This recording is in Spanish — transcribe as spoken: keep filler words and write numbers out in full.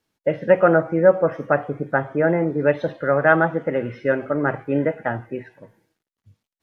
Es reconocido por su participación en diversos programas de televisión con Martín de Francisco.